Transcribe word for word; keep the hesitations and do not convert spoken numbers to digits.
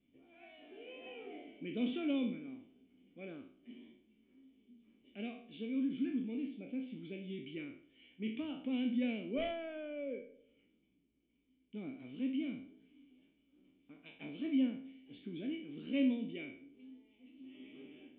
Mais d'un seul homme, alors. Voilà. Alors, j'avais voulu, je voulais vous demander ce matin si vous alliez bien. Mais pas, pas un bien. Ouais! Non, un vrai bien. Un, un vrai bien. Est-ce que vous allez vraiment bien?